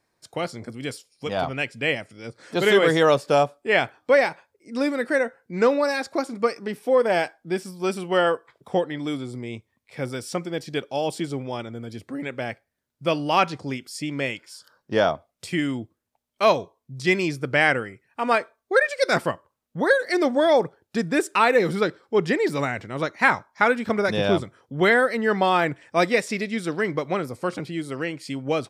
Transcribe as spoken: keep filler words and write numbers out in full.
question because we just flipped yeah. to the next day after this. Just anyways, superhero stuff. Yeah. But yeah, leaving the crater, no one asked questions. But before that, this is this is where Courtney loses me because it's something that she did all season one and then they just bring it back. The logic leaps he makes yeah. to, oh, Jenny's the battery. I'm like, where did you get that from? Where in the world did this idea? She was like, well, Jenny's the lantern. I was like, how? How did you come to that yeah. conclusion? Where in your mind? Like, yes, he did use a ring, but one is the first time she used the ring, she was